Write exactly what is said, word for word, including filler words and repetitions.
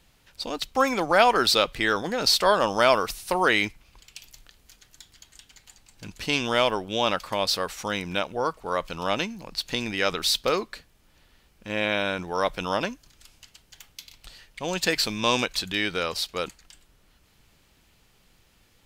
So let's bring the routers up here. We're going to start on router three and ping router one across our frame network. We're up and running. Let's ping the other spoke, and we're up and running. It only takes a moment to do this, but